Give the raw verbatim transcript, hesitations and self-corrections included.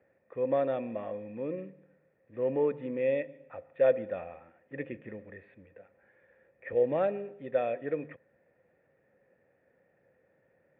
거만한 마음은 넘어짐의 앞잡이다. 이렇게 기록을 했습니다. 교만이다. 이런